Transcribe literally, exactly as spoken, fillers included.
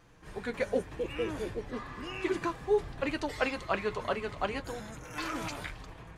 オッケーオッケー。おおおおおお。来てくれか。おありがとうありがとうありがとうありがとうありがとう。